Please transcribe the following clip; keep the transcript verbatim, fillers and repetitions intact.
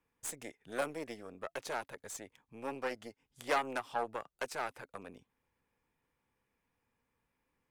ꯁꯤꯒꯤ ꯂꯝꯕꯤꯗ ꯌꯣꯟꯕ ꯑꯆꯥ ꯑꯊꯛ ꯑꯁꯤ ꯃꯨꯝꯕꯥꯏꯒꯤ ꯌꯥꯝꯅ ꯍꯥꯎꯕ ꯑꯆꯥ ꯑꯊꯛ ꯑꯃꯅꯤ꯫